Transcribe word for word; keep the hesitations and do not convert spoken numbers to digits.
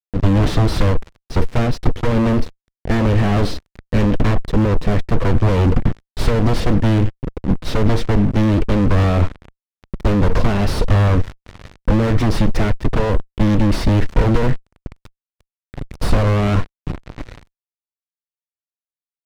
the mission, so it's a fast deployment and it has an optimal tactical grade. So this would be so this would be in the in the class of emergency tactical E D C folder. So uh,